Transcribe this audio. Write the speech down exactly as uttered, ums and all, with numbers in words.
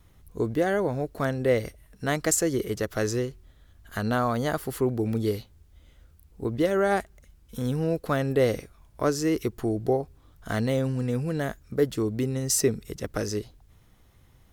Obiara wɔ ho kwan dɛ n'ankasa yɛ agyapadze anaa ɔnyɛ afofor bɔ mu yɛ. Obiara nnyi ho kwan dɛ ɔdze epow bɔ anaa ehunahuna bɛgye obi ne nsamu agyapadze.